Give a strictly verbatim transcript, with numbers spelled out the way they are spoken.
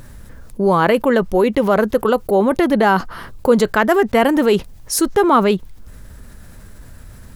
உன் அறைக்குள்ள போயிட்டு வர்றதுக்குள்ள கொமட்டுதுடா. கொஞ்சம் கதவை திறந்து வை, சுத்தமா வை.